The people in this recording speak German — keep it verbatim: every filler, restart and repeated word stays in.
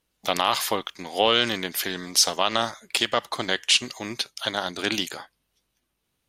Danach folgten Rollen in den Filmen "Savannah", "Kebab Connection" und "Eine andere Liga".